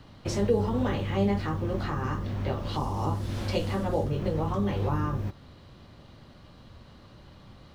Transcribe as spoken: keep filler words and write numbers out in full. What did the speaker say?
ฉันดูห้องใหม่ให้นะคะคุณลูกค้าเดี๋ยวขอเช็คทางระบบนิดนึงว่าห้องไหนว่าง